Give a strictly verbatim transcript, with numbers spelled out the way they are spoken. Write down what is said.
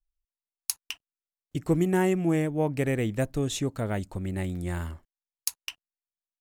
ikũmi na ĩmwe wongerere ithatũ ciũkaga ikũmi na inya.